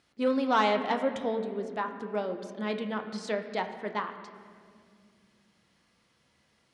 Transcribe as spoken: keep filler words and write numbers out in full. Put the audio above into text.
The only lie I've ever told you was about the robes, and I do not deserve death for that.